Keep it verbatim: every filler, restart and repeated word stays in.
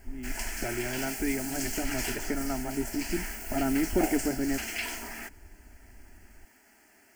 y salí adelante, digamos, en estas materias que eran las más difíciles para mí, porque pues venía